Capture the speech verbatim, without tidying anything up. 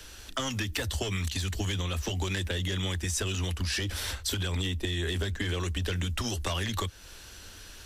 Un des quatre hommes qui se trouvaient dans la fourgonnette a également été sérieusement touché. Ce dernier était évacué vers l'hôpital de Tours par hélicoptère.